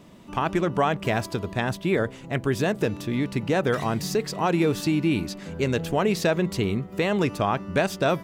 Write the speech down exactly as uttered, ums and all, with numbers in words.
popular broadcasts of the past year and present them to you together on six audio C Ds in the twenty seventeen Family Talk Best of